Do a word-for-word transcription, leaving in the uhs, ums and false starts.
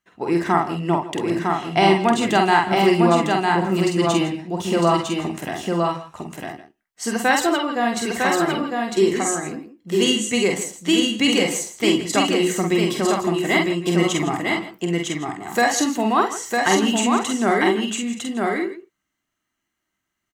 what you're currently not doing. Currently and not once you've done that, and once you've done that, walking into the gym, walking killer, into the gym, confident, killer, confident. So the first one that we're going to be covering is the biggest, the biggest thing stopping you from being killer confident in the gym right now. In the gym right now. First and foremost, first I need you to know. I need you to know